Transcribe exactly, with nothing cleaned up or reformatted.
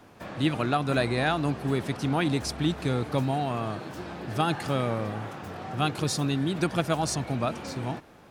Livre L'Art de la guerre, donc où effectivement il explique euh, comment euh, vaincre, euh, vaincre son ennemi, de préférence sans combattre souvent.